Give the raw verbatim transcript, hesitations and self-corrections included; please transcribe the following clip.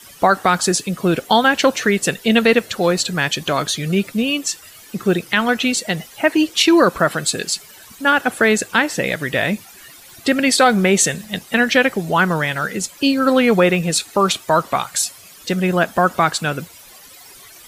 Bark boxes include all-natural treats and innovative toys to match a dog's unique needs, including allergies and heavy chewer preferences. Not a phrase I say every day. Dimity's dog Mason, an energetic Weimaraner, is eagerly awaiting his first Bark box. Dimity let BarkBox know the